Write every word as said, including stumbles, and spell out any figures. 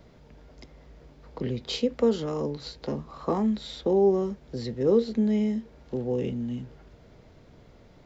включи пожалуйста хан соло звездные войны